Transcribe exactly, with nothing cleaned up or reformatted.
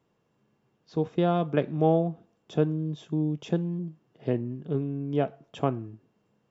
Sophia Blackmore Chen Sucheng and Ng Yat Chuan